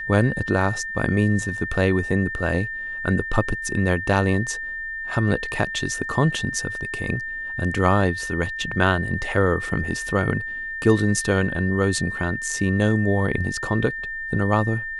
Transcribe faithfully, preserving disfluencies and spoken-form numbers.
When, at last, by means of the play within the play, and the puppets in their dalliance, Hamlet catches the conscience of the king, and drives the wretched man in terror from his throne, Guildenstern and Rosencrantz see no more in his conduct than a rather